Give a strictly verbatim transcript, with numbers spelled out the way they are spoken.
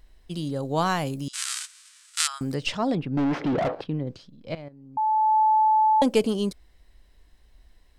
why the, um, the challenge means the opportunity, and getting into